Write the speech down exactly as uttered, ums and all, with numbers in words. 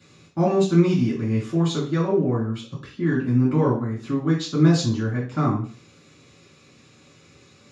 Almost immediately, a force of yellow warriors appeared in the doorway through which the messenger had come.